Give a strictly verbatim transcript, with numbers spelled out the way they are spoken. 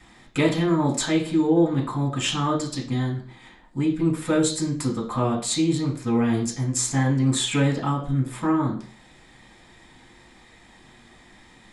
Get in and I'll take you all, McCorker shouted again, leaping first into the cart, seizing the reins and standing straight up in front.